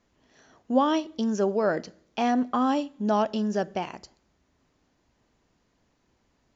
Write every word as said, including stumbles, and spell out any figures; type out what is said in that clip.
Why in the world am I not in the bed?